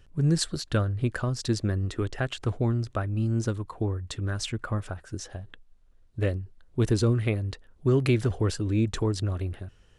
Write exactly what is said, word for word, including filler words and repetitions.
When this was done, he caused his men to attach the horns by means of a cord to Master Carfax's head. Then, with his own hand, Will gave the horse a lead towards Nottingham.